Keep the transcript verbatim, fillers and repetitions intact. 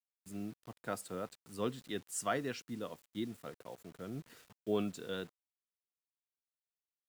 diesen Podcast hört, solltet ihr zwei der Spiele auf jeden Fall kaufen können. Und äh,